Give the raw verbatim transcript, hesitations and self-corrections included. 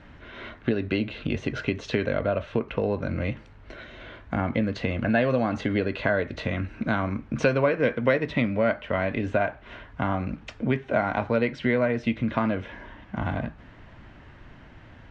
really big year six kids too. They were about a foot taller than me um, in the team, and they were the ones who really carried the team. Um, so the way the, the way the team worked, right, is that um, with uh, athletics relays, you can kind of uh,